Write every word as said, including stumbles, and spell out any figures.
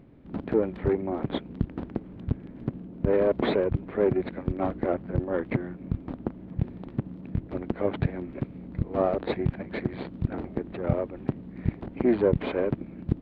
two and three months. They upset and afraid he's going to knock out their merger. It's going to cost him lots. He thinks he's done a good job, and he's upset.